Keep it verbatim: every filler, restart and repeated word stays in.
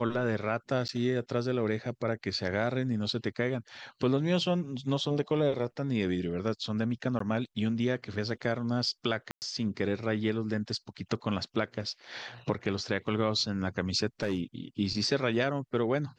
cola de rata así atrás de la oreja para que se agarren y no se te caigan. Pues los míos son, no son de cola de rata ni de vidrio, ¿verdad? Son de mica normal y un día que fui a sacar unas placas, sin querer rayé los lentes poquito con las placas porque los traía colgados en la camiseta y, y, y sí se rayaron, pero bueno,